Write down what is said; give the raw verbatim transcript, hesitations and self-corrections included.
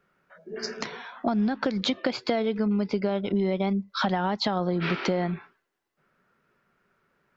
Онно кырдьык көстөөрү гыммытыгар үөрэн, хараҕа чаҕылыйбытыан: